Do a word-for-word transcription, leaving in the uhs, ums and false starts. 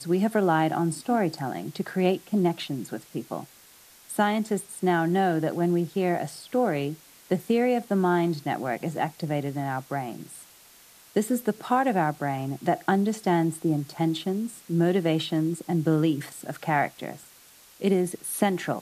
we have relied on storytelling to create connections with people. Scientists now know that when we hear a story, the theory of the mind network is activated in our brains. This is the part of our brain that understands the intentions, motivations, and beliefs of characters. It is central